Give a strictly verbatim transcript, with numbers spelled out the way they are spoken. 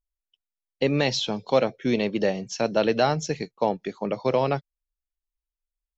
È messo ancora più in evidenza dalle danze che compie con la corona